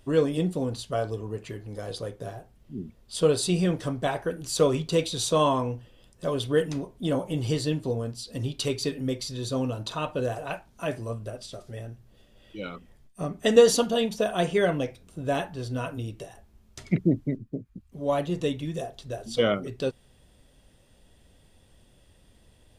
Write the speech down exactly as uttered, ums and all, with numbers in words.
really influenced by Little Richard and guys like that. Mm. So to see him come back, so he takes a song that was written, you know, in his influence, and he takes it and makes it his own on top of that. I, I love that stuff, man. Yeah. Um, and there's sometimes that I hear, I'm like, that does not need that. Why did they do that to that song? Yeah. It does.